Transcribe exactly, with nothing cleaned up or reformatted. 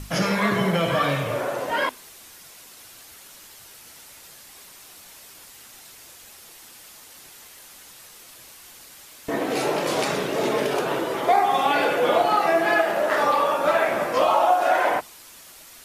Schon Übung dabei.